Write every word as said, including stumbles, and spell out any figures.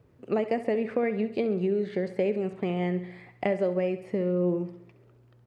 Like I said before, you can use your savings plan as a way to